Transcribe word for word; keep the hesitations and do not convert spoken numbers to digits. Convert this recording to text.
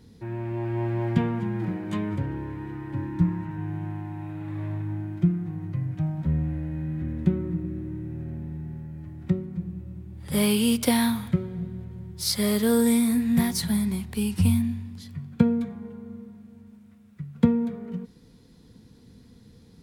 Lay down, settle in, that's when it begins.